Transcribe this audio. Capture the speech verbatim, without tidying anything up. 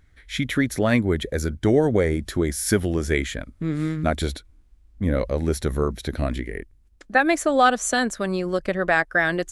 She treats language as a doorway to a civilization, mm-hmm. not just, you know, a list of verbs to conjugate. That makes a lot of sense when you look at her background. It's